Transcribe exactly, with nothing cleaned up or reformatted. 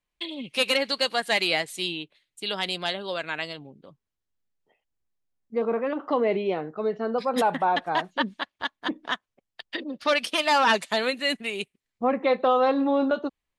¿Qué crees tú que pasaría si, si los animales gobernaran el mundo? Yo creo que nos comerían, comenzando por las vacas, ¿Por qué la vaca? No entendí. porque todo el mundo, tú